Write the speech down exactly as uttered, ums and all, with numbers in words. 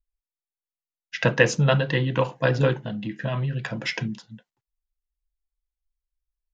Stattdessen landet er jedoch bei Söldnern, die für Amerika bestimmt sind.